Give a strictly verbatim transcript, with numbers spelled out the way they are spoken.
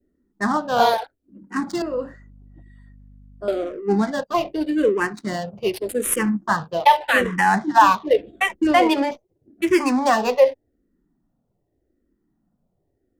然后呢，他就呃，我们的态度就是完全可以说是相反的，相反的是吧？对。那你们就是你们两个的